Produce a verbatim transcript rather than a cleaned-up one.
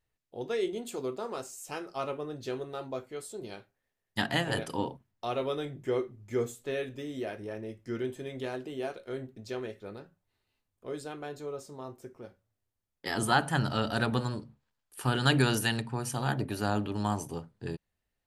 O da ilginç olurdu ama sen arabanın camından bakıyorsun ya. Ya Hani evet o arabanın gö- gösterdiği yer, yani görüntünün geldiği yer ön cam ekranı. O yüzden bence orası mantıklı. ya zaten a- arabanın farına gözlerini koysalar da güzel durmazdı.